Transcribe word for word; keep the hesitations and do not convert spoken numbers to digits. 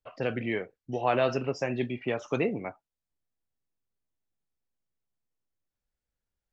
yaptırabiliyor. Bu halihazırda sence bir fiyasko değil mi?